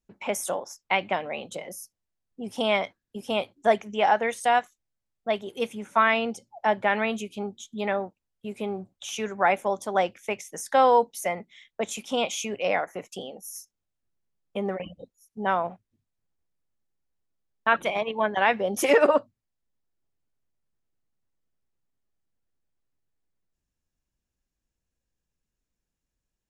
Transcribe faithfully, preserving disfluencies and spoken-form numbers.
pistols at gun ranges. You can't, you can't, like the other stuff, like if you find a gun range, you can, you know, you can shoot a rifle to like fix the scopes and, but you can't shoot A R fifteens in the ranges. No, not to anyone that I've been to.